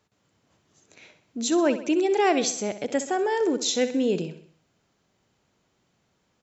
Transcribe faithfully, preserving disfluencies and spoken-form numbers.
джой ты мне нравишься это самое лучшее в мире